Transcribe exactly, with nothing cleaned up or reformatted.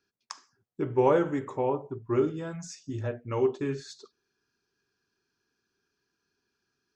The boy recalled the brilliance he had noticed